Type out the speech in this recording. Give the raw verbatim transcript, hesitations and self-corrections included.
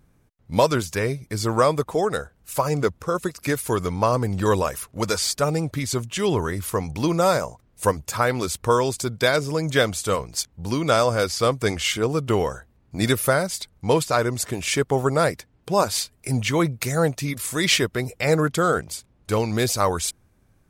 Mother's Day is around the corner. Find the perfect gift for the mom in your life with a stunning piece of jewelry from Blue Nile. From timeless pearls to dazzling gemstones, Blue Nile has something she'll adore. Need it fast? Most items can ship overnight. Plus, enjoy guaranteed free shipping and returns. Don't miss our